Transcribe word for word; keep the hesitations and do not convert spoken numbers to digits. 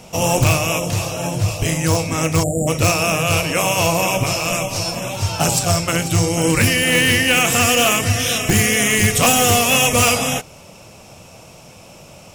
آبم بیا منو دریابم از همه دوری حرم بیتابم.